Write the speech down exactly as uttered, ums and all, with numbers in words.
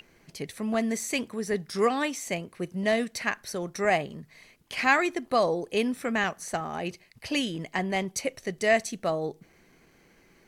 From when the sink was a dry sink with no taps or drain. Carry the bowl in from outside, clean, and then tip the dirty bowl.